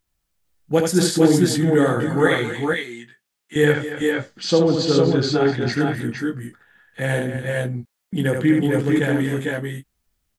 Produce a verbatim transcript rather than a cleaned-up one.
what's this going to do to our grade if if so-and-so does not contribute? And, and you know, people you know, look at me, look at me,